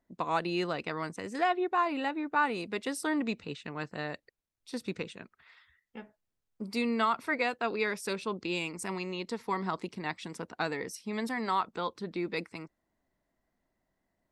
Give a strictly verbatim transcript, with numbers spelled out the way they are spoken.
body. Like everyone says, love your body, love your body, but just learn to be patient with it. Just be patient. Yep. Do not forget that we are social beings and we need to form healthy connections with others. Humans are not built to do big things.